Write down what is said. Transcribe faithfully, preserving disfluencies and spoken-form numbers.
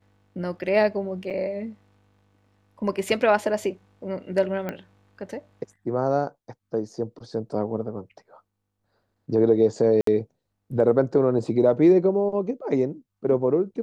no crea como que como que siempre va a ser así, de alguna manera, ¿cachai? Estimada, estoy cien por ciento de acuerdo contigo. Yo creo que ese, de repente uno ni siquiera pide como que paguen, pero por último